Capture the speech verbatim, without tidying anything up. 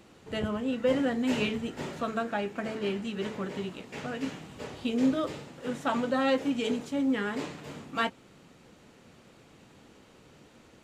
അദ്ദേഹം പറഞ്ഞ് ഇവർ തന്നെ എഴുതി സ്വന്തം കൈപ്പടയിൽ എഴുതി ഇവർ കൊടുത്തിരിക്കുക. അപ്പോൾ ഒരു ഹിന്ദു സമുദായത്തിൽ ജനിച്ച ഞാൻ